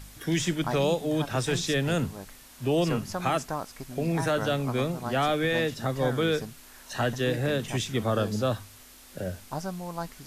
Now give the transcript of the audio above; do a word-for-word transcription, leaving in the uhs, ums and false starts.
두 시부터 오후 다섯 시에는 논, 밭, 공사장 등 야외 작업을 자제해 주시기 바랍니다. 네.